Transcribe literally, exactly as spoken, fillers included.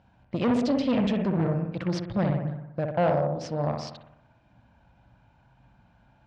The instant he entered the room, it was plain that all was lost.